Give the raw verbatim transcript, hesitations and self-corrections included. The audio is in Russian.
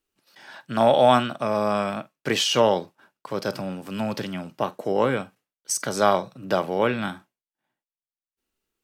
Но он э, пришел к вот этому внутреннему покою, сказал «довольно»,